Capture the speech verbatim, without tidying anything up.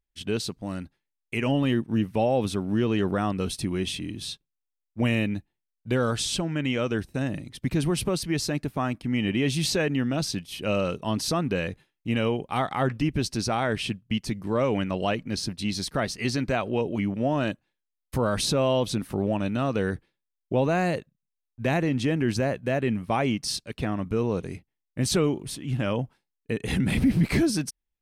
discipline, it only revolves really around those two issues when there are so many other things, because we're supposed to be a sanctifying community. As you said in your message uh, on Sunday, you know, our, our deepest desire should be to grow in the likeness of Jesus Christ. Isn't that what we want for ourselves and for one another? Well, that that engenders, that that invites accountability. And so, you know, it, it maybe because it's